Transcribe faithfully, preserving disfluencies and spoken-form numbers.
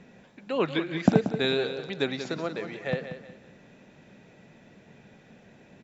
No, the recent the I mean the recent one that we had.